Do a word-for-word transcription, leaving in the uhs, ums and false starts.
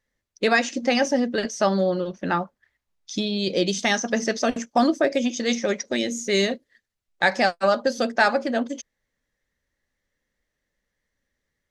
Eu acho que tem essa reflexão no, no final, que eles têm essa percepção de quando foi que a gente deixou de conhecer aquela pessoa que estava aqui dentro de